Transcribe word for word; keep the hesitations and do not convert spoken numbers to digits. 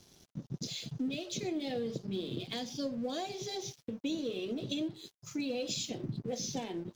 Nature knows me as the wisest being in creation, the sun.